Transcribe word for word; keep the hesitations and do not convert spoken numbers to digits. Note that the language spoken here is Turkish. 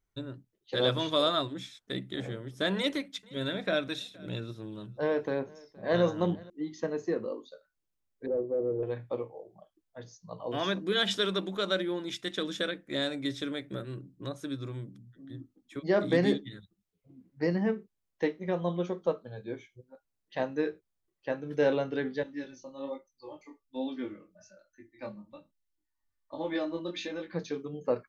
Aynen. Şey Telefon falan yapmışlar. almış. Tek yaşıyormuş. Sen niye tek çıkmıyorsun değil mi kardeş mevzusundan? Evet, evet. En Ha. azından ilk senesi ya da bu sene. Biraz daha böyle rehber olma açısından Ahmet, bu alışsın. yaşları da bu kadar yoğun işte çalışarak yani geçirmek ben- nasıl bir durum? Bir- Çok Ya iyi değil beni yani. beni hem teknik anlamda çok tatmin ediyor. Şimdi kendi kendimi değerlendirebileceğim diğer insanlara baktığım zaman çok dolu görüyorum mesela teknik anlamda. Ama bir yandan da bir şeyleri kaçırdığımı fark